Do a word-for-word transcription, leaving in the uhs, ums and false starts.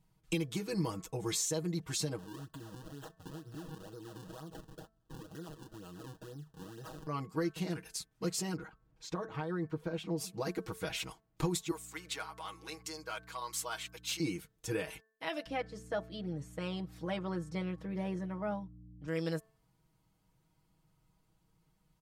In a given month, over seventy percent of on great candidates, like Sandra. Start hiring professionals like a professional. Post your free job on linkedin.com slash achieve today. Ever catch yourself eating the same flavorless dinner three days in a row? Dreaming of